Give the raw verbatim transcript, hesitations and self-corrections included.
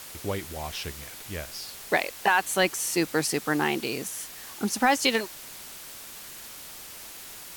whitewashing it. Yes. Right. That's like super, super nineties. I'm surprised you didn't